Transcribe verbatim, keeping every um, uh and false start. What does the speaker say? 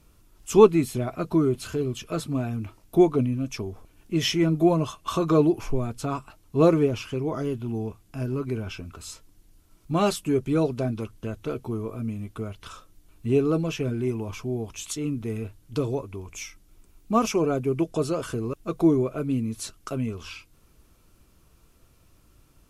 Zodisra agoed schilch asmaun kogan in a cho. Is she an gonach hagalushwata, larviash hero idolo, a lagirashenkas. Mastup yaldander that ago aminikert. Yella mashal lilo schwartz in de de hotdoch. Marsho radio duqaza khil ago aminits qamilsh.